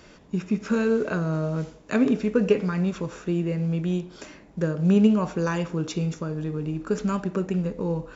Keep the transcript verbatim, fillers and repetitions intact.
if people uh I mean if people get money for free then maybe the meaning of life will change for everybody because now people think that oh